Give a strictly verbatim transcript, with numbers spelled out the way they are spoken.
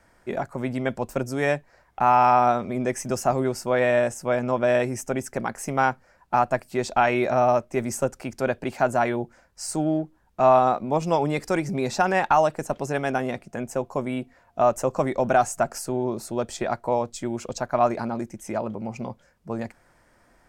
ako vidíme, potvrdzuje a indexy dosahujú svoje, svoje nové historické maxima a taktiež aj uh, tie výsledky, ktoré prichádzajú, sú uh, možno u niektorých zmiešané, ale keď sa pozrieme na nejaký ten celkový, uh, celkový obraz, tak sú, sú lepšie ako či už očakávali analytici, alebo možno boli nejaké...